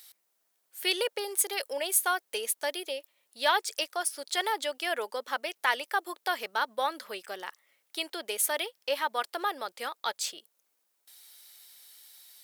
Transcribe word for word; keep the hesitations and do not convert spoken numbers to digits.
ଫିଲିପିନ୍ସରେ ଉଣେଇଶଶହ ତେସ୍ତରିରେ ୟଜ୍ ଏକ ସୂଚନାଯୋଗ୍ୟ ରୋଗ ଭାବେ ତାଲିକାଭୁକ୍ତ ହେବା ବନ୍ଦ ହୋଇଗଲା, କିନ୍ତୁ ଦେଶରେ ଏହା ବର୍ତ୍ତମାନ ମଧ୍ୟ ଅଛି ।